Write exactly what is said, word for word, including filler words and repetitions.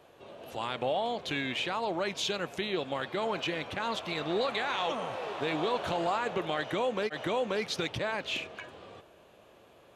Fly ball to shallow right center field. Margot and Jankowski, and look out. They will collide, but Margot, make, Margot makes the catch.